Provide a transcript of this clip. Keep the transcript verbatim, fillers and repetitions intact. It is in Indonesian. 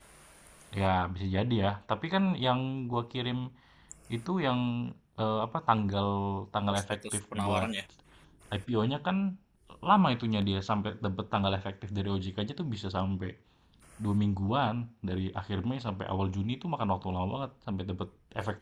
Ya bisa jadi ya. Tapi kan yang gua kirim itu yang eh, apa tanggal tanggal Prospektus efektif buat penawaran ya. I P O-nya kan lama itunya dia sampai dapat tanggal efektif dari O J K aja tuh bisa sampai dua mingguan dari akhir Mei sampai awal Juni itu makan waktu lama banget sampai dapat efek